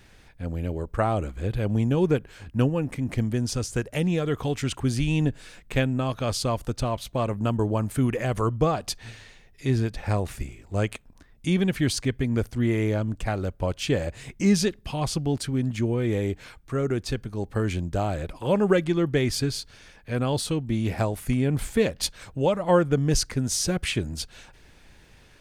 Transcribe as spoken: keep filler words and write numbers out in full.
and we know we're proud of it, and we know that no one can convince us that any other culture's cuisine can knock us off the top spot of number one food ever. But is it healthy? Like, even if you're skipping the three a.m. calle poche, is it possible to enjoy a prototypical Persian diet on a regular basis and also be healthy and fit? What are the misconceptions?